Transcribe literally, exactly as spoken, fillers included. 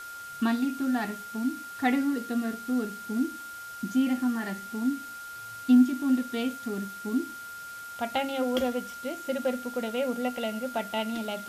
மல்லித்தூள் அரை ஸ்பூன், கடுகு உளுத்தம் பருப்பு ஒரு ஸ்பூன், ஜீரகம் அரை ஸ்பூன், இஞ்சி பூண்டு பேஸ்ட் ஒரு ஸ்பூன். பட்டாணியை ஊற வச்சுட்டு சிறுபருப்பு கூடவே உருளைக்கிழங்கு பட்டாணி எல்லாத்தையும்